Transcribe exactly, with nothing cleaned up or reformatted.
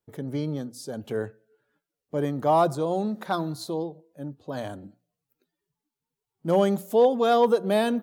convenience center, but in God's own counsel and plan. Knowing full well that man